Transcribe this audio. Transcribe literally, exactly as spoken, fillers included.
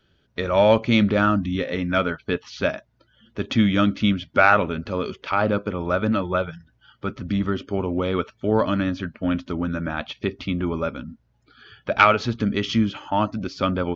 It all came down to yet another fifth set. The two young teams battled until it was tied up at eleven eleven, but the Beavers pulled away with four unanswered points to win the match fifteen to eleven. The out-of-system issues haunted the Sun Devil